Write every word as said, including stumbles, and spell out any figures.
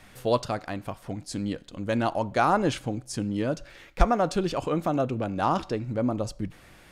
Vortrag einfach funktioniert. Und wenn er organisch funktioniert, kann man natürlich auch irgendwann darüber nachdenken, wenn man das Budget